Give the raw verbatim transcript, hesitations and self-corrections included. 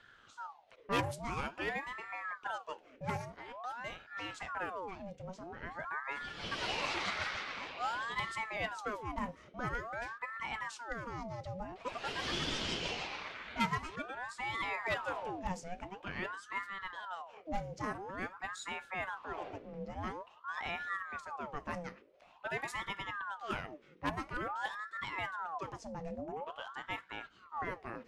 Sebagai gubernur